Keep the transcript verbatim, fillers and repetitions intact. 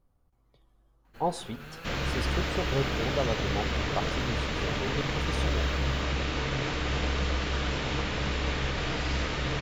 Ensuite, ces structures répondent à la demande d'une partie des usagers et des professionnels.